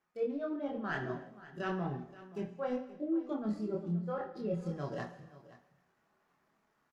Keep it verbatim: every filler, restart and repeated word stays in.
Tenía un hermano, Ramón, que fue un conocido pintor y escenógrafo.